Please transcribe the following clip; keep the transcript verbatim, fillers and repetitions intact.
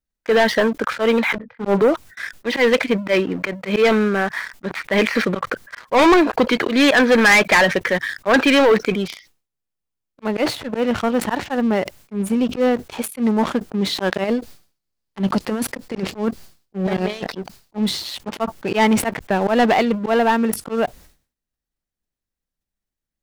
كده عشان تكسري من حدة الموضوع، مش عايزاكي تتضايقي بجد، هي ما, ما تستاهلش صداقتك. وعموما كنت تقولي لي انزل معاكي على فكرة، هو انت ليه ما قلتليش؟ ما جاش في بالي خالص. عارفه لما تنزلي كده تحسي ان مخك مش شغال؟ انا كنت ماسكه التليفون و... فهماكي. ومش بفكر، يعني ساكته، ولا بقلب ولا بعمل سكرول.